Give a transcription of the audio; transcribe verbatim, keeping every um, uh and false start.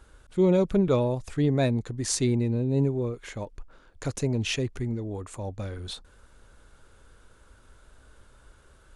Through an open door, three men could be seen in an inner workshop, cutting and shaping the wood for bows.